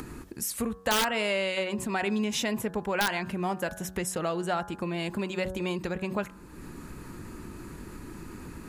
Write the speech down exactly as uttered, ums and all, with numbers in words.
sfruttare insomma reminiscenze popolari. Anche Mozart spesso l'ha usati come, come divertimento, perché in qualche